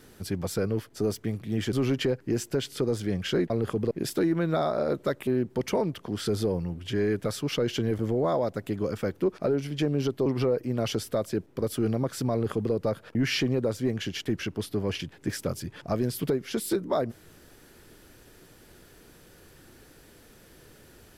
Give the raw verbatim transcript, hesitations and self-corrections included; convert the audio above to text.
Więcej basenów, coraz piękniejsze. Zużycie jest też coraz większe, ale stoimy na takim początku sezonu, gdzie ta susza jeszcze nie wywołała takiego efektu, ale już widzimy, że to, że i nasze stacje pracują na maksymalnych obrotach, już się nie da zwiększyć tej przepustowości tych stacji. A więc tutaj wszyscy dbajmy.